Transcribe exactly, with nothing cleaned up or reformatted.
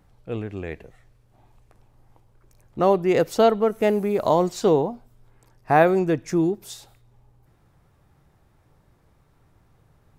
a little later. Now, the absorber can be also having the tubes